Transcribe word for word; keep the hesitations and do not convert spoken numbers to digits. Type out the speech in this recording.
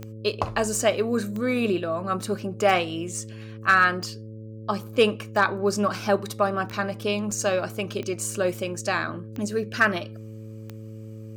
it, as I say, it was really long. I'm talking days, and I think that was not helped by my panicking, so I think it did slow things down. As we panic,